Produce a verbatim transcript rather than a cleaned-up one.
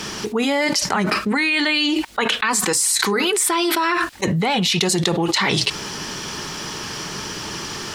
weird. Like, really? Like, as the screensaver? But then she does a double take.